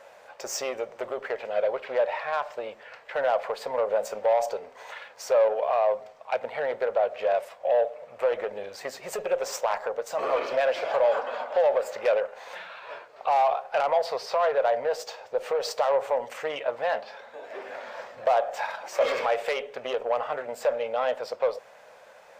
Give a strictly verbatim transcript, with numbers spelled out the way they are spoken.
to see the, the group here tonight. I wish we had half the turnout for similar events in Boston. So uh, I've been hearing a bit about Jeff, all very good news. He's, he's a bit of a slacker, but somehow he's managed to put all, pull all this together. Uh, and I'm also sorry that I missed the first styrofoam-free event, but such is my fate to be at one hundred seventy-ninth as opposed